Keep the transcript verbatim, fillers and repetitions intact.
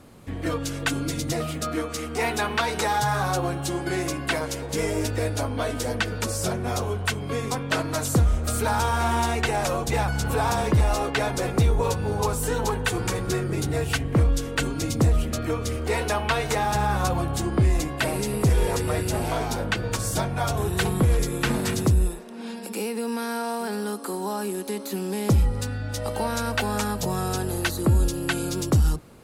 Fly, yeah, yeah, fly, yeah, yeah, many what was it want to make me ship to me, ship then I'm my ya want to make it. My son out to me. I gave you my all and look at what you did to me. I want, want, want, and soon.